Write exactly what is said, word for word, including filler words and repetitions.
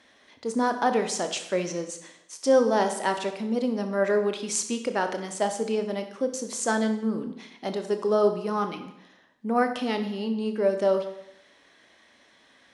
does not utter such phrases. Still less, after committing the murder, would he speak about the necessity of an eclipse of sun and moon, and of the globe yawning. Nor can he, Negro though